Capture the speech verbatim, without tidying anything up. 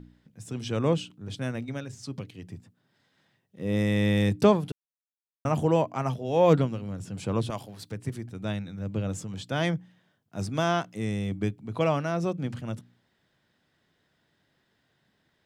עשרים ושלוש, לשני הנהגים האלה סופר קריטית. טוב, אנחנו לא, אנחנו עוד לא מדברים על עשרים ושלוש, אנחנו ספציפית עדיין נדבר על עשרים ושתיים, אז מה, בכל העונה הזאת מבחינת...